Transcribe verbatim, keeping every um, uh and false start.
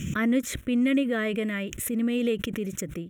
അനുജ് പിന്നണി ഗായകനായി സിനിമയിലേക്ക് തിരിച്ചെത്തി.